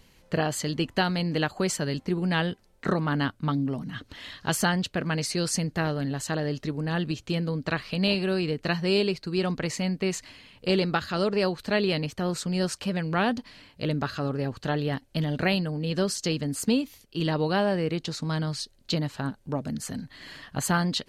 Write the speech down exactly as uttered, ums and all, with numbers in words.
tras el dictamen de la jueza del tribunal, Romana Manglona. Assange permaneció sentado en la sala del tribunal vistiendo un traje negro y detrás de él estuvieron presentes el embajador de Australia en Estados Unidos, Kevin Rudd, el embajador de Australia en el Reino Unido, Stephen Smith, y la abogada de derechos humanos, Jennifer Robinson. Assange